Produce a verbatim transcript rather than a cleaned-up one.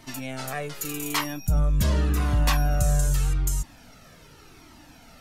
Getting hyphy and Pomona.